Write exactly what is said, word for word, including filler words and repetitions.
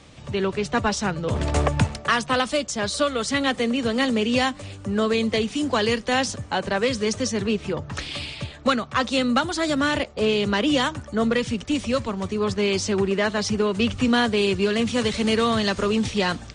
de lo que está pasando. Hasta la fecha solo se han atendido en Almería noventa y cinco alertas a través de este servicio. Bueno, a quien vamos a llamar eh, María, nombre ficticio por motivos de seguridad, ha sido víctima de violencia de género en la provincia